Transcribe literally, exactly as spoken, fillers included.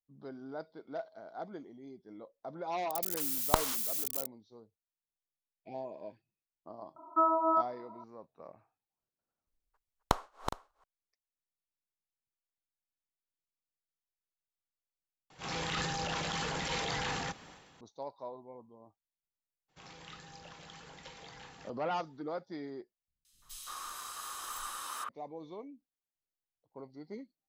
باللات لأ قبل الإليت اللي هو قبل آه قبل الدايموند قبل الدايموند sorry. آه، آه، آه، أيوه بالضبط آه. مستوى قوي برضه آه. بالعب دلوقتي بتلعب Warzone؟ Call of Duty؟